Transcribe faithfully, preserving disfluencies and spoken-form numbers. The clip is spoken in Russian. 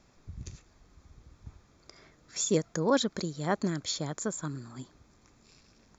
все тоже приятно общаться со мной